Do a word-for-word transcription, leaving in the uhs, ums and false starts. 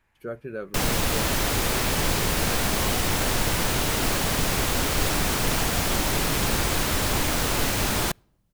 Constructed of